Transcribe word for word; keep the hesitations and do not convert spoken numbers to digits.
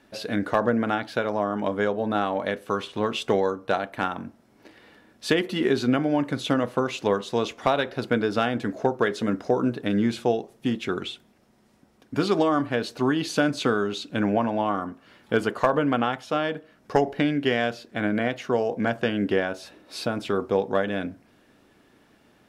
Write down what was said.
and carbon monoxide alarm available now at first alert store dot com. Safety is the number one concern of First Alert, so this product has been designed to incorporate some important and useful features. This alarm has three sensors in one alarm. It is a carbon monoxide, propane gas, and a natural methane gas sensor built right in.